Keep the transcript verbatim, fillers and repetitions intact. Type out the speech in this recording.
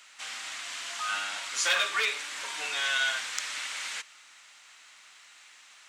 uh, to celebrate akong uh,